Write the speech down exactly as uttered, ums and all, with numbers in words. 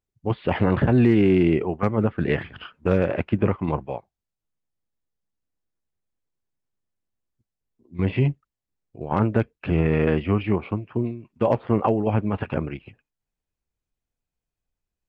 بص، احنا هنخلي اوباما ده في الاخر، ده اكيد رقم اربعة. ماشي. وعندك آه، جورج واشنطن، ده اصلا اول واحد مسك امريكا.